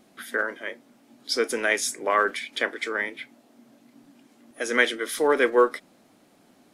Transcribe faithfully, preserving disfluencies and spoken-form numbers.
Fahrenheit. So that's a nice large temperature range. As I mentioned before, they work